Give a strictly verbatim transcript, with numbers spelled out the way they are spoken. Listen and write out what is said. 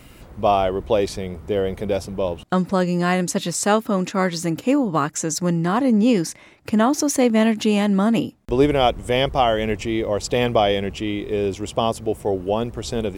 by replacing their incandescent bulbs. Unplugging items such as cell phone chargers and cable boxes when not in use can also save energy and money. Believe it or not, Vampire Energy or Standby Energy is responsible for one percent of